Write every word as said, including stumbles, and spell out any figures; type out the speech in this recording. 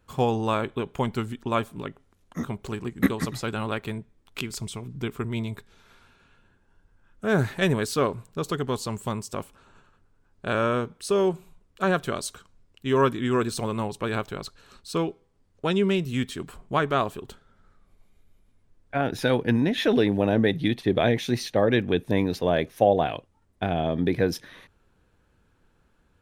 whole life, point of view, life like completely goes upside down, like, and gives some sort of different meaning. Uh, anyway, so let's talk about some fun stuff. Uh, so I have to ask. You already you already saw the notes, but you have to ask. So when you made YouTube, why Battlefield? Uh, so initially, when I made YouTube, I actually started with things like Fallout, um, because